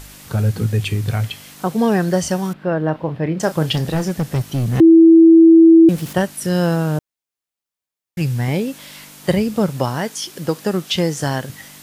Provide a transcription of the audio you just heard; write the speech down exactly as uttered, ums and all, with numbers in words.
alături de cei dragi. Acum mi-am dat seama că la conferința Concentrează-te pe tine invitați uh, mei, trei bărbați, doctorul Cezar,